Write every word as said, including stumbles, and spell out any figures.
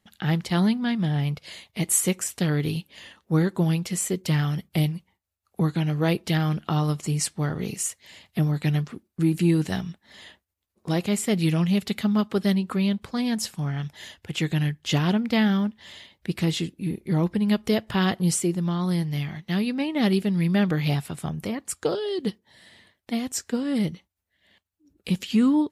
I'm telling my mind at six thirty, we're going to sit down and we're going to write down all of these worries and we're going to review them. Like I said, you don't have to come up with any grand plans for them, but you're going to jot them down because you, you, you're opening up that pot and you see them all in there. Now, you may not even remember half of them. That's good. That's good. If you